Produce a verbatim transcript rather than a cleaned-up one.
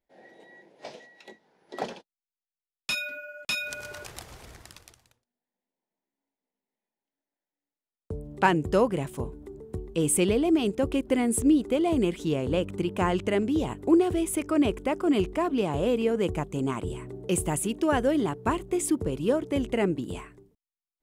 Pantógrafo. Es el elemento que transmite la energía eléctrica al tranvía una vez se conecta con el cable aéreo de catenaria. Está situado en la parte superior del tranvía.